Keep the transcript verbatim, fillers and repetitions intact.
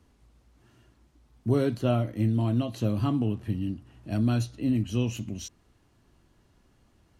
Words are, in my not-so-humble opinion, our most inexhaustible